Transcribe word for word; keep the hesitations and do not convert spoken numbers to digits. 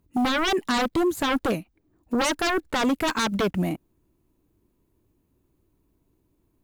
ᱱᱟᱣᱟᱱ ᱟᱭᱴᱮᱢ ᱥᱟᱣᱛᱮ ᱳᱭᱟᱠᱟᱣᱩᱴ ᱛᱟᱹᱞᱤᱠᱟ ᱟᱯᱰᱮᱴ ᱢᱮ